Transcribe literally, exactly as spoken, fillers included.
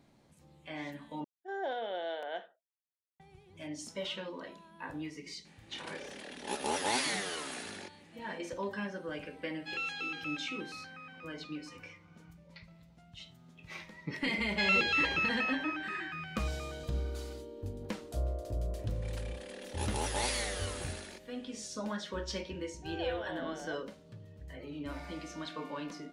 and home uh. and special like uh, music charts. Yeah, it's all kinds of like benefits that you can choose pledge music. Thank you so much for checking this video, and also uh, you know, thank you so much for going to